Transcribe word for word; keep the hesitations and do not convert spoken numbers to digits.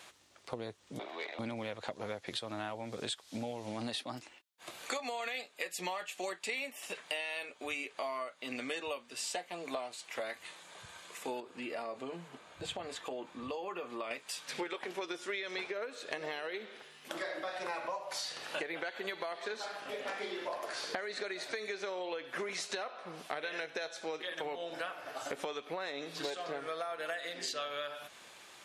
probably a, we normally have a couple of epics on an album, but there's more of them on this one. Good morning, it's March fourteenth, and we are in the middle of the second last track for the album. This one is called Lord of Light. We're looking for the three amigos and Harry. We're getting back in our box. Getting back in your boxes. Get back in your box. Harry's got his fingers all uh, greased up. I don't know if that's for, for, warmed up. for the playing. It's a but, song um, we've allowed it in, so... Uh...